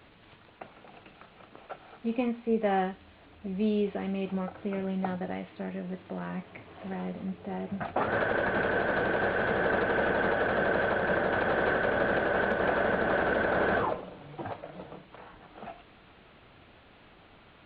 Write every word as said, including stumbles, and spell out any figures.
You can see the V's I made more clearly now that I started with black thread instead.